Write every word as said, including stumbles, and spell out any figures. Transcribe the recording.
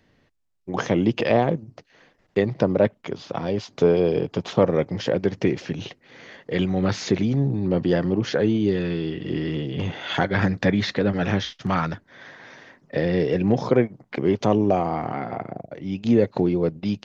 وخليك قاعد انت مركز عايز ت- تتفرج، مش قادر تقفل. الممثلين ما بيعملوش اي حاجة هنتريش كده ملهاش معنى. آه، المخرج بيطلع يجيبك ويوديك